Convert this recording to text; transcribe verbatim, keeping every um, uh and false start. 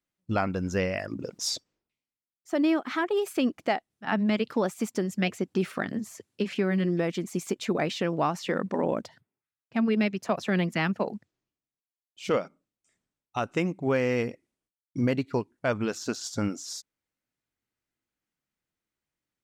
London's air ambulance. So Neil, how do you think that a medical assistance makes a difference if you're in an emergency situation whilst you're abroad? Can we maybe talk through an example? Sure. I think where medical travel assistance